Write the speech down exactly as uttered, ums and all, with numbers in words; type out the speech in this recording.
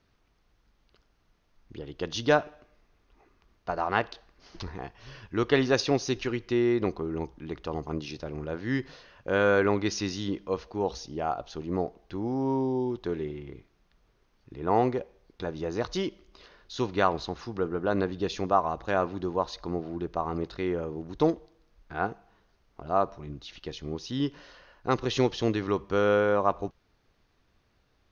Bien les quatre gigas, pas d'arnaque. Localisation, sécurité, donc euh, lecteur d'empreintes digitales, on l'a vu. Euh, langue et saisie, of course, il y a absolument toutes les, les langues. Clavier AZERTY. Sauvegarde, on s'en fout, blablabla. Navigation barre, après à vous de voir comment vous voulez paramétrer euh, vos boutons. Hein, voilà, pour les notifications aussi. Impression option développeur, à propos.